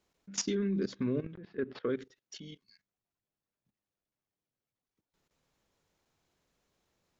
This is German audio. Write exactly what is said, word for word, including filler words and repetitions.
Die Anziehung des Mondes erzeugt Tiden.